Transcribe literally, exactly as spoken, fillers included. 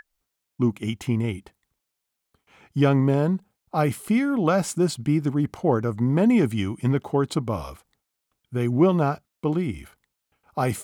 Luke eighteen eight. Young men, I fear lest this be the report of many of you in the courts above. They will not believe. I